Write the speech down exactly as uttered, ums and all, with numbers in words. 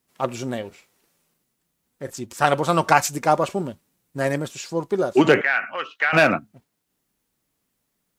από τους νέους. Έτσι, θα είναι όπως να είναι ο Κάτσιντι κάπου, ας πούμε. Να είναι μέσα στους Four Pillars. Ούτε καν, όχι, κανένα.